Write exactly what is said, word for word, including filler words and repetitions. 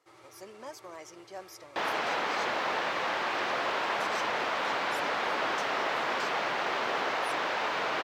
and mesmerizing gemstones.